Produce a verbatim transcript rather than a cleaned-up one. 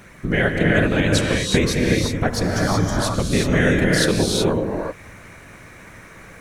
American Mennonites were facing the complex challenges of the American Civil War.